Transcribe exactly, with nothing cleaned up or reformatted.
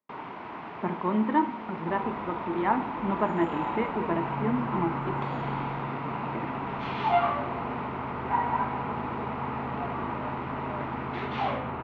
Per contra, els gràfics vectorials no permeten fer operacions amb els píxels.